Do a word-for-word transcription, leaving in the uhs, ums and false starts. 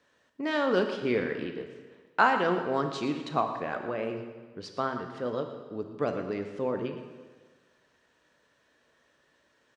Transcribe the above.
Now look here, Edith. I don't want you to talk that way, responded Philip with brotherly authority.